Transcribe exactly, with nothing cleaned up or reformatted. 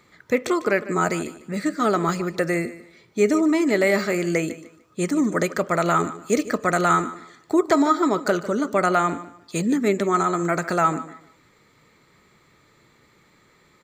Petrograd மாறி வெகு காலமாகிவிட்டது. எதுவுமே நிலையாக இல்லை. எதுவும் உடைக்கப்படலாம், எரிக்கப்படலாம், கூட்டமாக மக்கள் கொல்லப்படலாம், என்ன வேண்டுமானாலும் நடக்கலாம்.